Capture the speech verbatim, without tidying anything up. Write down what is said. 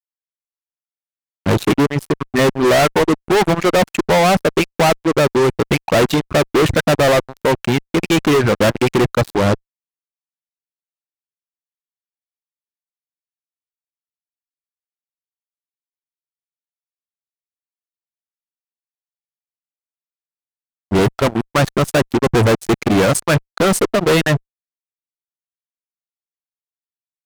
Aí cheguei no ensino médio lá, quando, pô, vamos jogar futebol lá, só tem quatro jogadores, só tem quatro, tinha que ficar dois pra cada lado no sol quente, porque ninguém queria jogar, ninguém queria ficar suado. E aí fica muito mais cansativo, apesar de ser criança, mas cansa também, né?